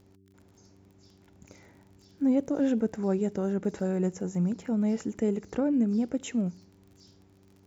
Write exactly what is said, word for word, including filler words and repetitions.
ну я тоже бы твой я тоже бы твое лицо заметила но если ты электронный мне почему